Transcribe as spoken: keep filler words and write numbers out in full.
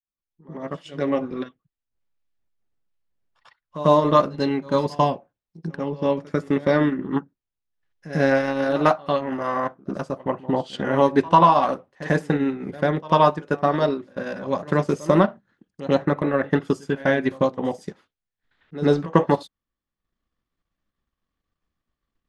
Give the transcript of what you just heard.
ما اعرفش جمل. اه لا، ده الجو صعب. الجو صعب، تحس ان فاهم. آه لا، آه، ما للأسف ما رحناش. يعني هو بيطلع، تحس إن فاهم الطلعة دي بتتعمل في وقت رأس السنة، وإحنا كنا رايحين في الصيف عادي في وقت مصيف. الناس بتروح مخصوص.